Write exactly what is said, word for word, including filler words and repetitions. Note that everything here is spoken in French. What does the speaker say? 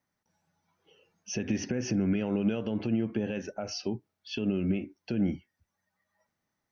Cette espèce est nommée en l'honneur d'Antonio Pérez Asso, surnommé Tony.